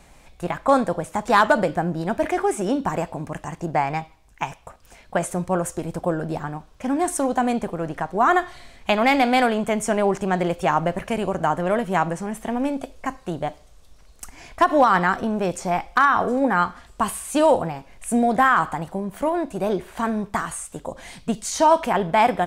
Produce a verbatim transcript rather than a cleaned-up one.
Ti racconto questa fiaba, bel bambino, perché così impari a comportarti bene. Ecco, questo è un po' lo spirito collodiano, che non è assolutamente quello di Capuana e non è nemmeno l'intenzione ultima delle fiabe, perché ricordatevelo, le fiabe sono estremamente cattive. Capuana invece ha una passione smodata nei confronti del fantastico, di ciò che alberga